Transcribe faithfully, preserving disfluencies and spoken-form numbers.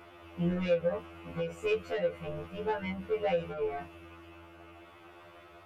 Luego, desecha definitivamente la idea.